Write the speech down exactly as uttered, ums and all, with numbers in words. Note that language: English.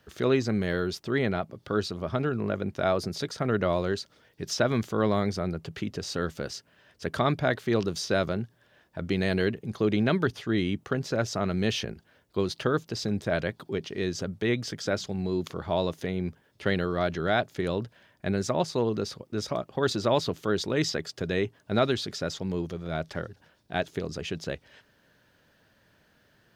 fillies and mares, three and up, a purse of one hundred eleven thousand six hundred dollars. It's seven furlongs on the Tapeta surface. It's a compact field of seven have been entered, including number three, Princess on a Mission. Goes turf to synthetic, which is a big successful move for Hall of Fame trainer Roger Attfield. And is also this this horse is also first Lasix today, another successful move of Attfield's, I should say.